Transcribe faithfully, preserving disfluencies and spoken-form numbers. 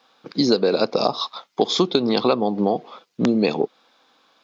Isabelle Attard pour soutenir l'amendement numéro